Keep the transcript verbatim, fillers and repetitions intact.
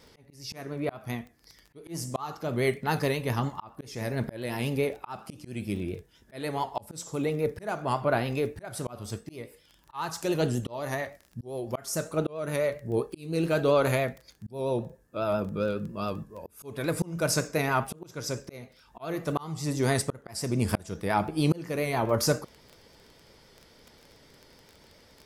किसी शहर में भी आप हैं तो इस बात का वेट ना करें कि हम आपके शहर में पहले आएंगे आपकी क्यूरी के लिए, पहले वहाँ ऑफिस खोलेंगे, फिर आप वहाँ पर आएंगे, फिर आपसे बात हो सकती है। आजकल का जो दौर है वो व्हाट्सएप का दौर है, वो ईमेल का दौर है, वो वो टेलीफोन कर सकते हैं, आप सब कुछ कर सकते हैं, और ये तमाम चीज़ें जो हैं इस पर पैसे भी नहीं खर्च होते। आप ईमेल करें या व्हाट्सएप